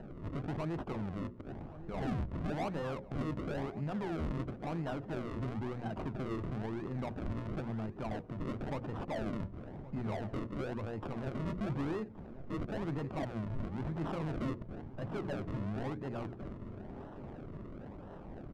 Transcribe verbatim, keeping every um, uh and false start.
This is on its own. So, water is a number one unhelpful in doing that situation where you end up telling myself to protest, you know, all the way. So, what you do is, it's part of the problem. This is the service. That's it, that's more than else.